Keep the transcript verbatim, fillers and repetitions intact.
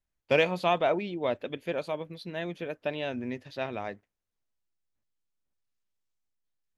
طريقها صعب قوي، وهتقابل فرقة صعبة في نص النهائي، والفرقة التانية دنيتها سهلة عادي.